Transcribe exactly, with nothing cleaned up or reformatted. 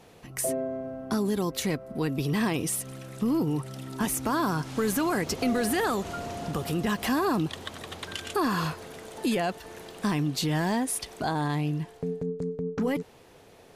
A little trip would be nice. Ooh, a spa resort in Brazil. Booking dot com. Ah, yep, I'm just fine. What